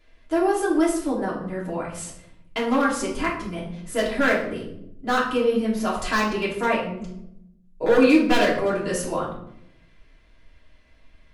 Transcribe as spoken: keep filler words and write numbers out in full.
There was a wistful note in her voice, and Lawrence, detecting it, said hurriedly, not giving himself time to get frightened, "Oh, you'd better go to this one."